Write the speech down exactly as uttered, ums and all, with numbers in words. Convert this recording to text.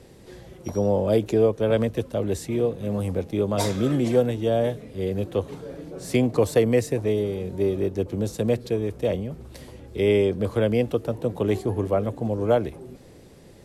Y como ahí quedó claramente establecido, hemos invertido más de mil millones ya en estos cinco o seis meses de, de, de, del primer semestre de este año, eh, mejoramientos tanto en colegios urbanos como rurales.